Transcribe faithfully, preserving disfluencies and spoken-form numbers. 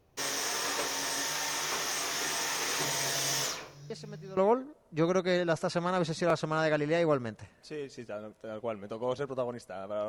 Si metido el gol, yo creo que esta semana hubiese sido la semana de Galilea igualmente. Sí, sí, tal, tal cual. Me tocó ser protagonista.